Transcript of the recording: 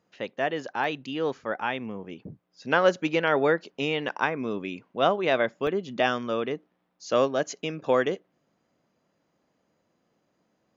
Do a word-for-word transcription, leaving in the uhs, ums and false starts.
Perfect. That is ideal for iMovie. So now let's begin our work in iMovie. Well, we have our footage downloaded, so let's import it.